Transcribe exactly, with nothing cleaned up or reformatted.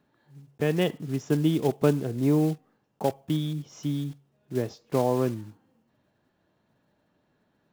Bennett recently opened a new Kopi C restaurant